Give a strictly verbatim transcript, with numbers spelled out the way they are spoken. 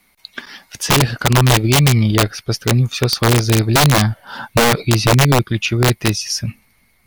В целях экономии времени я распространю все свое заявление, но резюмирую ключевые тезисы.